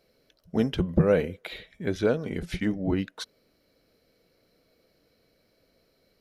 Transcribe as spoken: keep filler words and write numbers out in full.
Winter break is only a few weeks.